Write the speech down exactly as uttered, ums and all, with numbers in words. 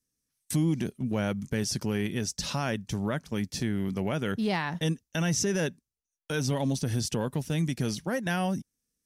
food web basically is tied directly to the weather. Yeah. And and I say that as almost a historical thing because right now